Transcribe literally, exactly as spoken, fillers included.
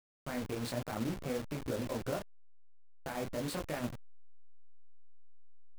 hoàn thiện sản phẩm theo tiêu chuẩn ô cốp. Tại tỉnh Sóc Trăng,